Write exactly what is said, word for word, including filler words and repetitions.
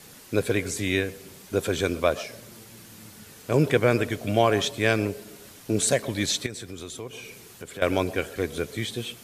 na freguesia da Fajã de Baixo. A única banda que comemora este ano um século de existência nos Açores, a Filharmónica Recreio dos Artistas,